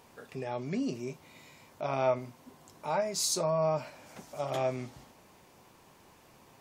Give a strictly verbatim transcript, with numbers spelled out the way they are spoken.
Now me, um, I saw um,